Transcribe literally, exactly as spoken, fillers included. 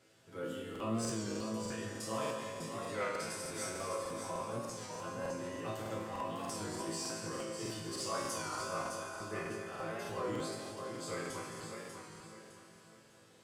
But you unassuming on the same side, like you access this another compartment, and then the other compartment is totally separate if you decide to have that lid uh, closed, so it's